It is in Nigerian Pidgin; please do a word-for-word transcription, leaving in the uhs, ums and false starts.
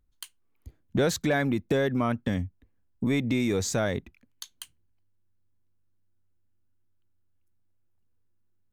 Just climb the third mountain wey dey your side.